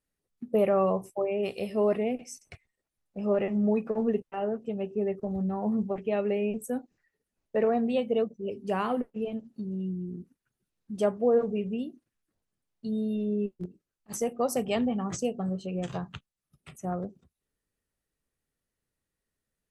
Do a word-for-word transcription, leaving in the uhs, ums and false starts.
pero fue errores, errores muy complicados que me quedé como, no, ¿por qué hablé eso? Pero hoy en día creo que ya hablo bien y ya puedo vivir y hacer cosas que antes no hacía cuando llegué acá, ¿sabes?